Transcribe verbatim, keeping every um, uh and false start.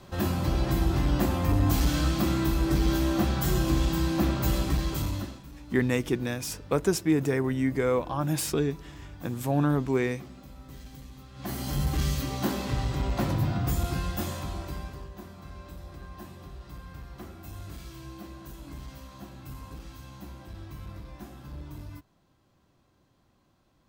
Your nakedness. Let this be a day where you go honestly and vulnerably